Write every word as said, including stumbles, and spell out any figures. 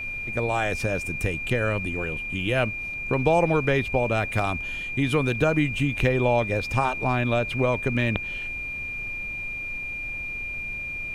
Elias has to take care of, the Orioles G M. From Baltimore Baseball dot com. He's on the W G K Law Guest Hotline. Let's welcome in